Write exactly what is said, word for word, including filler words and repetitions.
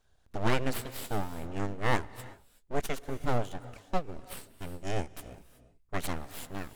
Awareness of soul in your mouth, which is composed of colors and deity, was all snow.